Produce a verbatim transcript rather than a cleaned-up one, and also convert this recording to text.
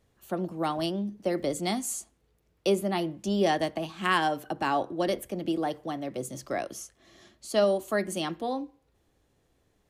from growing their business is an idea that they have about what it's going to be like when their business grows. So, for example,